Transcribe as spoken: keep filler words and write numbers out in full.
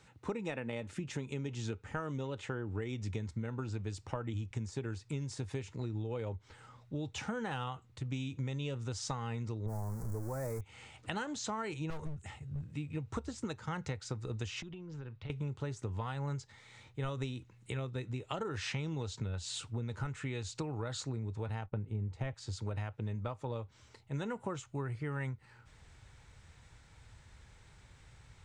putting out an ad featuring images of paramilitary raids against members of his party he considers insufficiently loyal will turn out to be many of the signs along the way. And I'm sorry, you know, the, you know, put this in the context of, of the shootings that have taken place, the violence, you know, the you know the, the utter shamelessness when the country is still wrestling with what happened in Texas, what happened in Buffalo. And then, of course, we're hearing